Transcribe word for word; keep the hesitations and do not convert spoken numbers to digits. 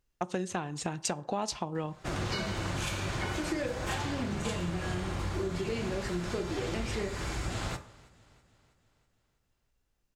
要分享一下角瓜炒肉。就是就是很简单，我觉得也没有什么特别，但是